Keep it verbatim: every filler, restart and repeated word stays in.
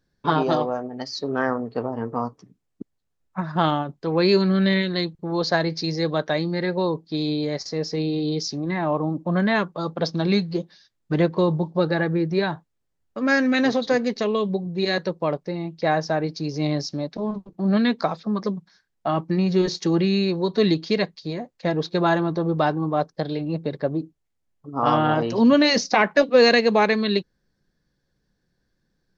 हाँ किया हाँ। हुआ है, मैंने सुना है उनके बारे में बहुत। हाँ तो वही उन्होंने लाइक वो सारी चीजें बताई मेरे को कि ऐसे ऐसे ये सीन है, और उन, उन्होंने पर्सनली मेरे को बुक वगैरह भी दिया। तो मैं मैंने अच्छा। सोचा कि चलो बुक दिया है तो पढ़ते हैं क्या सारी चीजें हैं इसमें। तो उन्होंने काफी मतलब अपनी जो स्टोरी वो तो लिखी रखी है, खैर उसके बारे में तो अभी बाद में बात कर लेंगे फिर कभी। हाँ आ, भाई। तो उन्होंने स्टार्टअप वगैरह के बारे में